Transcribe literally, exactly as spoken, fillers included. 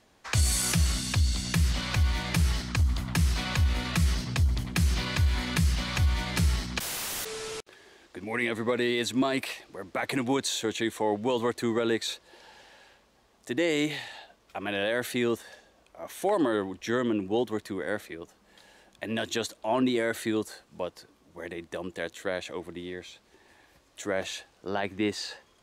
Good morning everybody, it's Mike. We're back in the woods searching for World War Two relics. Today I'm at an airfield, a former German World War Two airfield. And not just on the airfield, but where they dumped their trash over the years. Trash like this,